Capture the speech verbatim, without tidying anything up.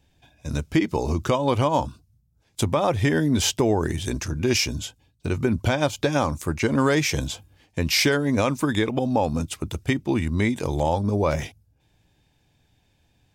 and the people who call it home. It's about hearing the stories and traditions that have been passed down for generations and sharing unforgettable moments with the people you meet along the way.